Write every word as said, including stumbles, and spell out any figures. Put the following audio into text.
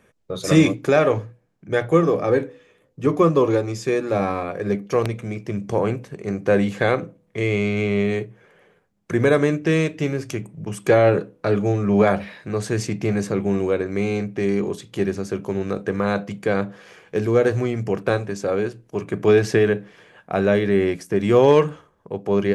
Entonces era muy... Sí, claro, me acuerdo. A ver, yo cuando organicé la Electronic Meeting Point en Tarija, eh, primeramente tienes que buscar algún lugar. No sé si tienes algún lugar en mente o si quieres hacer con una temática. El lugar es muy importante, ¿sabes? Porque puede ser al aire exterior o podría,